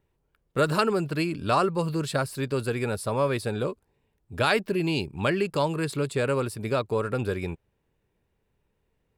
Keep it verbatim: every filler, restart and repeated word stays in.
ప్రధానమంత్రి లాల్ బహదూర్ శాస్త్రితో జరిగిన సమావేశంలో గాయత్రిని మళ్లీ కాంగ్రెస్లో చేరవలసిందిగా కోరడం జరిగింది.